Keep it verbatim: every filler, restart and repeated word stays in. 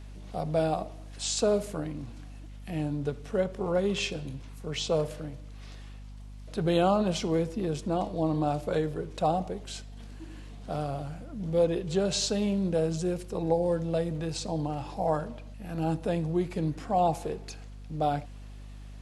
about suffering and the preparation for suffering. To be honest with you, it's not one of my favorite topics, uh, but it just seemed as if the Lord laid this on my heart, and I think we can profit by